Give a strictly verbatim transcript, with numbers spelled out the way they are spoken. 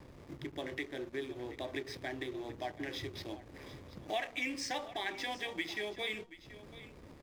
कि political will हो, public spending हो, पार्टनरशिप्स हो, और इन सब पांचों जो विषयों को इन विषयों को